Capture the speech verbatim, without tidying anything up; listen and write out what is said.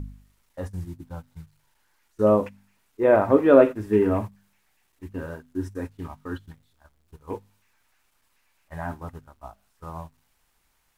S and Z Productions. So yeah, I hope you like this video, because this is actually my first mix I ever did, and I love it a lot. So